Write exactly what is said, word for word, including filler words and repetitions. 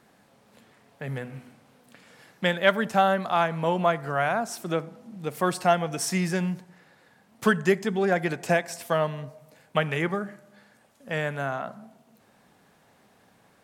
Amen. Man, every time I mow my grass for the, the first time of the season, predictably I get a text from my neighbor, and uh,